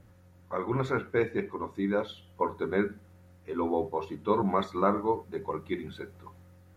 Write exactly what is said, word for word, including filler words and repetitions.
Algunas especies conocidas por tener el ovopositor más largo de cualquier insecto.